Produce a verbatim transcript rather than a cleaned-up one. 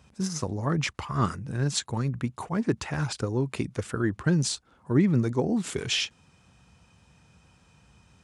This is a large pond, and it's going to be quite a task to locate the fairy prince or even the goldfish.